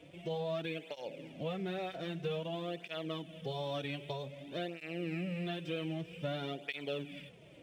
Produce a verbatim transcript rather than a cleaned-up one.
الطارق وما أدراك ما الطارق النجم الثاقب